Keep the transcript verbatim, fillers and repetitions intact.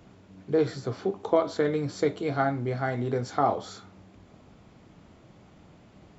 there is a food court selling Sekihan behind Lyndon's house